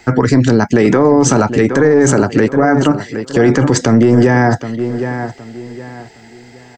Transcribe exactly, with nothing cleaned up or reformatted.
por ejemplo, en la Play dos, a la Play tres, a la Play cuatro, que ahorita pues también ya